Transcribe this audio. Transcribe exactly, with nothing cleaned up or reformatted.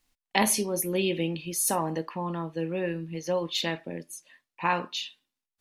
As he was leaving he saw in the corner of the room his old shepherd's pouch.